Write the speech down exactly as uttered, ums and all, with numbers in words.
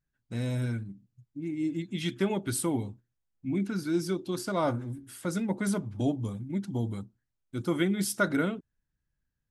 E, e- e de ter uma pessoa, muitas vezes eu tô, sei lá, fazendo uma coisa boba, muito boba. Eu tô vendo o Instagram.